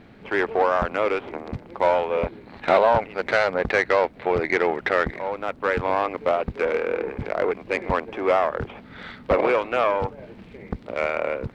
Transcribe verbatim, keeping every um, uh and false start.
three or four hour notice and call the... How long from the time they take off before they get over target? Oh, not very long, about, uh, I wouldn't think more than two hours. But we'll know uh,